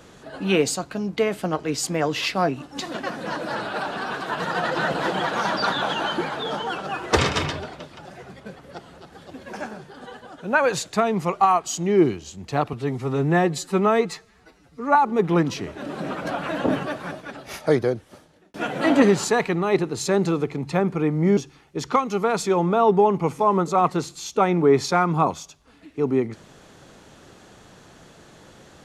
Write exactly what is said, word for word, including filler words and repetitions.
Yes, I can definitely smell shite. And now it's time for Arts News. Interpreting for the Neds tonight, Rab McGlinchey. How you doing? Into his second night at the centre of the contemporary muse is controversial Melbourne performance artist Steinway Sam Hurst. He'll be...